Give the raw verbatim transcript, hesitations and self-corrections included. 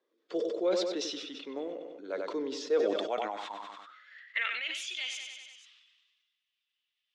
Pourquoi spécifiquement la commissaire aux droits de l'enfant? Alors, même si la